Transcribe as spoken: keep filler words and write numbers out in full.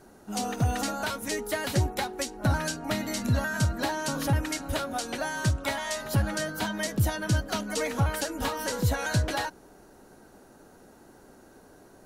ตามฟิวเจอร์ฉันกลับไปตอนไม่ได้เลิฟแล้วฉันมีเพิ่มพลังแกฉันไม่ทำให้เธอนั้นมันต้องกลับไปหาฉันพร้อมใส่ฉันแล้ว